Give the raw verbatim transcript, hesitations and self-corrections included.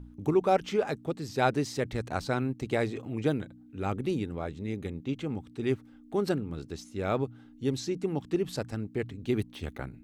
گلوکار چھِ اَکہِ کھۄتہٕ زِیٛادٕ سٮ۪ٹ ہٮ۪تھ آسان تِکیٛازِ اوٚنٛگجن لاگنہٕ یِنہٕ واجیٚنہِ گھنٹی چھِ مُختٔلِف کُنٛزن منٛز دٔستِیاب، ییٚمہِ سۭتۍ تِم مُختٔلِف سطحن پٮ۪ٹھ گٮ۪وِتھ چھِ ہٮ۪کان۔